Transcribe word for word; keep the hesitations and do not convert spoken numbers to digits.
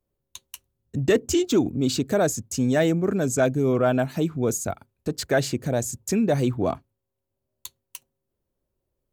Dattijo mai shekara sittin ya yi murnar zagayowar ranar haihuwarsa ta cika shekara sittin da haihuwa.